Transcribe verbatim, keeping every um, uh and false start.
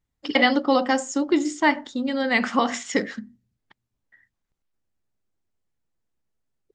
Querendo colocar suco de saquinho no negócio.